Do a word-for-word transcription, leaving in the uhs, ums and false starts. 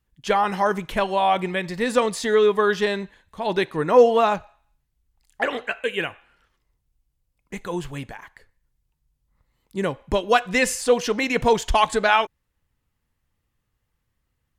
John Harvey Kellogg invented his own cereal version, called it granola. I don't, you know, it goes way back. You know, but what this social media post talks about